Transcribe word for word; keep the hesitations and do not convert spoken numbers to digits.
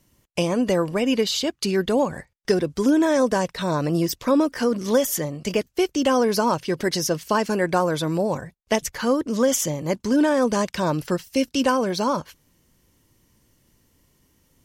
And they're ready to ship to your door. Go to Blue Nile dot com and use promo code LISTEN to get fifty dollars off your purchase of five hundred dollars or more. That's code LISTEN at Blue Nile dot com for fifty dollars off.